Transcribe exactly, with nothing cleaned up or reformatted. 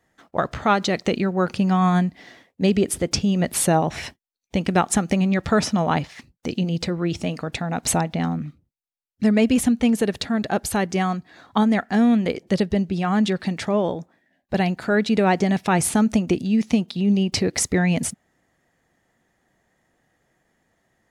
or a project that you're working on. Maybe it's the team itself. Think about something in your personal life that you need to rethink or turn upside down. There may be some things that have turned upside down on their own that, that have been beyond your control, but I encourage you to identify something that you think you need to experience.